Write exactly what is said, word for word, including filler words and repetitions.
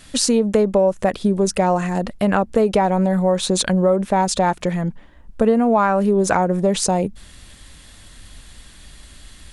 Perceived they both that he was Galahad, and up they gat on their horses and rode fast after him, but in a while he was out of their sight.